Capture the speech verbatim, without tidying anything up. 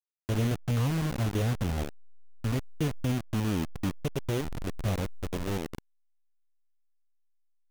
But in the phenomenon of the appetite, nature seems to move to imitate the product of the world.